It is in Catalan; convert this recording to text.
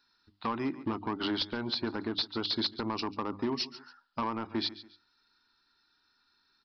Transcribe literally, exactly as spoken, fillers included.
la coexistència d'aquests tres sistemes operatius ha beneficiat